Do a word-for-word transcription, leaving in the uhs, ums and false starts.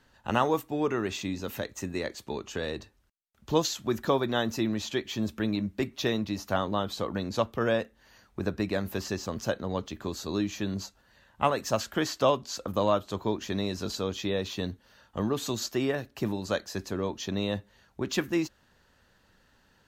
and how have border issues affected the export trade? Plus, with COVID nineteen restrictions bringing big changes to how livestock rings operate, with a big emphasis on technological solutions, Alex asked Chris Dodds of the Livestock Auctioneers Association and Russell Steer, Kibbles Exeter auctioneer, which of these